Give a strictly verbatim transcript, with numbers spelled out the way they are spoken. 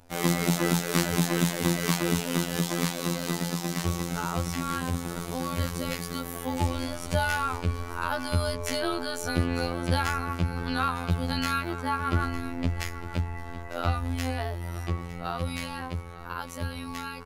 I'll smile when it takes to fool us down. I'll do it till the sun goes down and on through the night time. Oh yeah, oh yeah, I'll tell you why.